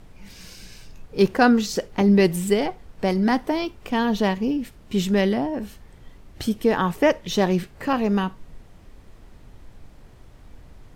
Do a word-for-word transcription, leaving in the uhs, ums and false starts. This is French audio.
Et comme je, elle me disait, ben le matin, quand j'arrive, puis je me lève, puis que en fait, j'arrive carrément